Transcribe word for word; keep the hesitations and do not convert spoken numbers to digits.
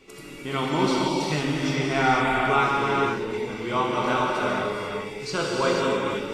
You know, most tins you have black label, and we all know that. This has white label.